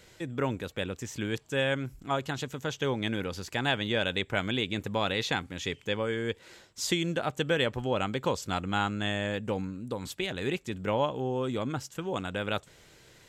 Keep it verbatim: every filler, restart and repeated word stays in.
ett Broncos-spel och till slut, ja, kanske för första gången nu då, så ska han även göra det i Premier League, inte bara i Championship. Det var ju synd att det börjar på våran bekostnad, men de, de spelar ju riktigt bra och jag är mest förvånad över att